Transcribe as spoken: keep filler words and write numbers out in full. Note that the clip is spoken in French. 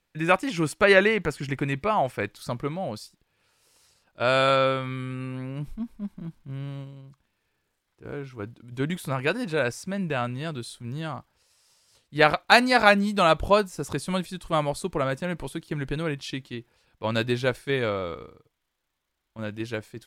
Les artistes, j'ose pas y aller parce que je les connais pas, en fait, tout simplement aussi. Euh... je vois Deluxe, on a regardé déjà la semaine dernière de souvenirs. Il y a Anya Rani dans la prod, ça serait sûrement difficile de trouver un morceau pour la matinale, mais pour ceux qui aiment le piano, allez checker. Bon, on a déjà fait... Euh... On a déjà fait tout